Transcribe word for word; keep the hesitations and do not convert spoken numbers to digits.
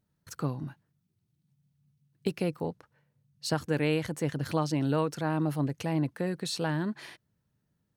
komen. Ik keek op, zag de regen tegen de glas in loodramen van de kleine keuken slaan